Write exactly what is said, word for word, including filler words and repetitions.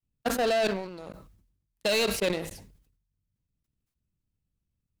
más salada del mundo. Te doy opciones.